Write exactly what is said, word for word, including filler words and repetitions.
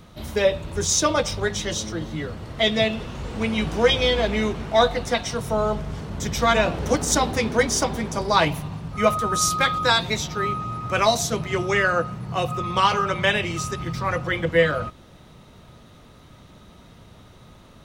that there's so much rich history here. And then when you bring in a new architecture firm to try to put something, bring something to life, you have to respect that history, but also be aware of the modern amenities that you're trying to bring to bear.